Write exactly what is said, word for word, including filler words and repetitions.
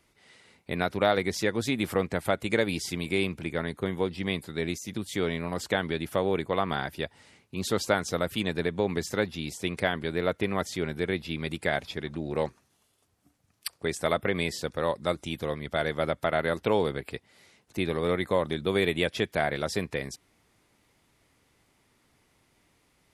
È naturale che sia così di fronte a fatti gravissimi che implicano il coinvolgimento delle istituzioni in uno scambio di favori con la mafia, in sostanza la fine delle bombe stragiste in cambio dell'attenuazione del regime di carcere duro. Questa è la premessa, però dal titolo mi pare vada a parare altrove, perché il titolo, ve lo ricordo, il dovere di accettare la sentenza